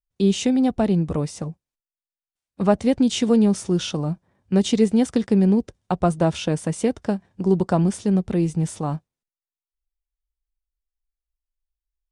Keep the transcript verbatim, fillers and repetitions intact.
И еще меня парень бросил. В ответ ничего не услышала, но через несколько минут опоздавшая соседка глубокомысленно произнесла: